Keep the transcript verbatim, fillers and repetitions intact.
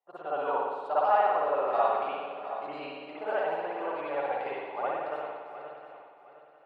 సహాయపడగలరు కాబట్టి ఇది ఇతర ఎంసైక్లోపీడియా కంటే మరింత